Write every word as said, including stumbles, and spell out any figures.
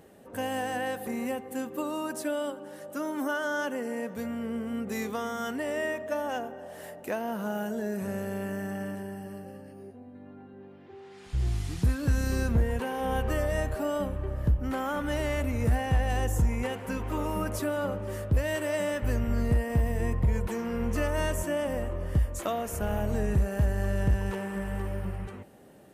कैफियत पूछो तुम्हारे बिन दीवाने का क्या हाल है। दिल मेरा देखो ना मेरी हैसियत पूछो, तेरे बिन एक दिन जैसे सौ साल है।